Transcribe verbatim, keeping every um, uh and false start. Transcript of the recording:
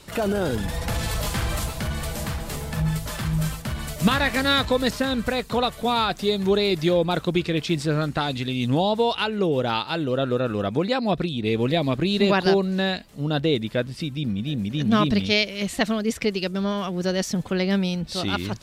Maracanã. Maracanã come sempre, eccola qua, T M V Radio, Marco Piccheri e Cinzia Sant'Angeli di nuovo. Allora, allora, allora, allora, vogliamo aprire, vogliamo aprire Guarda, con una dedica? Sì, dimmi, dimmi, dimmi. No, dimmi. Perché Stefano Discreti, che abbiamo avuto adesso un collegamento, sì. ha fatto